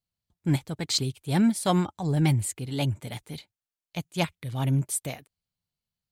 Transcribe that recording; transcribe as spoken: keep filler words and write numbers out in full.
nettopp et slikt hjem som alle mennesker lengter etter, et hjertevarmt sted.